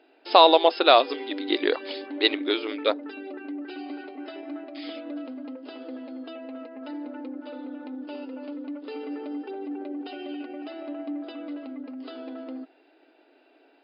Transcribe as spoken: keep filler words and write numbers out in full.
sağlaması lazım gibi geliyor benim gözümde.